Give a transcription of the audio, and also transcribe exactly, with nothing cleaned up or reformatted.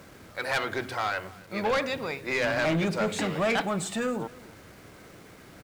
and have a good time. Boy, know. did we. Yeah, have and a good you time picked some great ones, too.